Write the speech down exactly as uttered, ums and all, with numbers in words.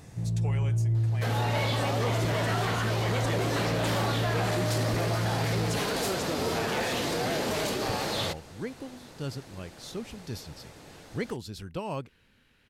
toilets and clam. Wrinkles doesn't like social distancing. Wrinkles is her dog.